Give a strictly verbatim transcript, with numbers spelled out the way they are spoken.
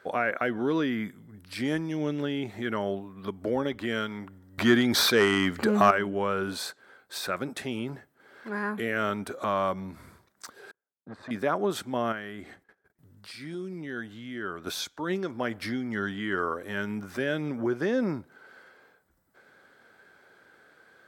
Well, I, I really genuinely, you know, the born again, getting saved, mm-hmm. I was seventeen. Wow. And um, see, that was my junior year, the spring of my junior year. And then within